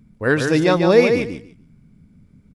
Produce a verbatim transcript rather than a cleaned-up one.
Where's, Where's the young, the young lady? lady?